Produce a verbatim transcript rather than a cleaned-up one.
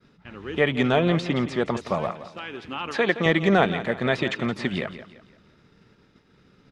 и оригинальным синим цветом ствола. Целик не оригинальный, как и насечка на цевье.